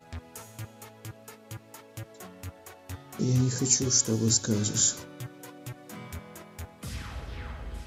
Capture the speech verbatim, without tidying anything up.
Я не хочу, что вы скажешь.